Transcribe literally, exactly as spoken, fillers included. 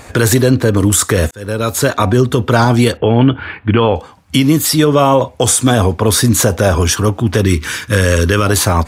prezidentem Ruské federace a byl to právě on, kdo inicioval osmého prosince téhož roku, tedy devadesát